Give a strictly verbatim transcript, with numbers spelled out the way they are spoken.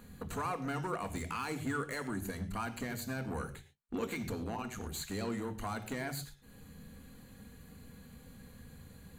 a proud member of the I Hear Everything Podcast Network. Looking to launch or scale your podcast?